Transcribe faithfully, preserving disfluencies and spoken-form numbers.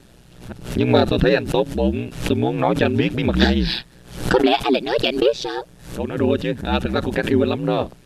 Nhưng mà tôi thấy anh tốt bụng, tôi muốn nói cho anh biết bí mật này. Không lẽ anh lại nói cho anh biết sao? Cậu nói đùa chứ, à thật ra cô Cát yêu anh lắm đó.